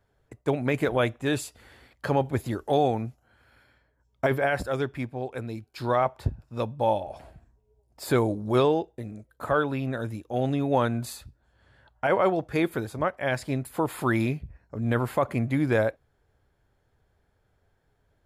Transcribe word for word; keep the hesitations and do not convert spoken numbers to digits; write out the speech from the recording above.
Don't make it like this. Come up with your own. I've asked other people and they dropped the ball. So Will and Carlene are the only ones. I, I will pay for this. I'm not asking for free. I would never fucking do that.